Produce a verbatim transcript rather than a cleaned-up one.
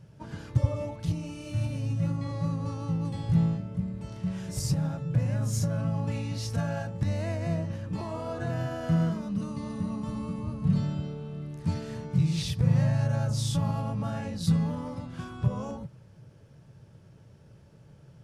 pouquinho. Se a bênção está demorando, espera só mais um.